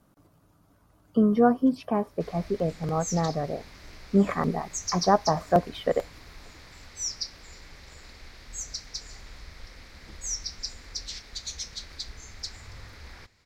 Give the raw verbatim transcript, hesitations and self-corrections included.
اینجا هیچکس به کسی اعتماد نداره. میخندد. عجب بساطی شده.